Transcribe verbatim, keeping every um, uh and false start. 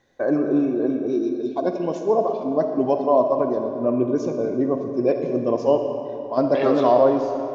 ال- ال- ال- الحاجات المشهوره بقى حمام كليوباترا، اعتقد يعني كنا بندرسها تقريبا في ابتدائي في الدراسات. وعندك ايوه عين صح. العرايس،